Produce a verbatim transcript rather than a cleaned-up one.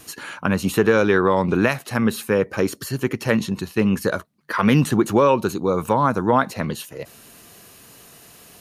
And as you said earlier on, the left hemisphere pays specific attention to things that have come into its world, as it were, via the right hemisphere.